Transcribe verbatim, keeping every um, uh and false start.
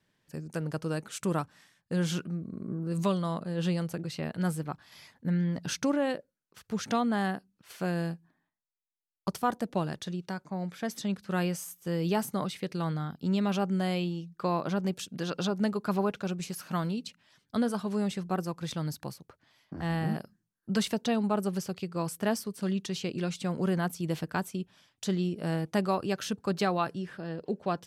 ten gatunek szczura ż, wolno żyjącego się nazywa. Szczury wpuszczone w otwarte pole, czyli taką przestrzeń, która jest jasno oświetlona i nie ma żadnego, żadnej, żadnego kawałeczka, żeby się schronić, one zachowują się w bardzo określony sposób. Mhm. E, doświadczają bardzo wysokiego stresu, co liczy się ilością urynacji i defekacji, czyli tego, jak szybko działa ich układ